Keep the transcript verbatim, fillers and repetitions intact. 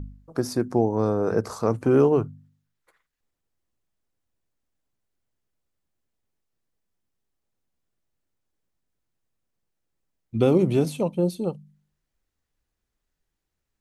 P C pour euh, être un peu heureux. Ben oui, bien sûr, bien sûr.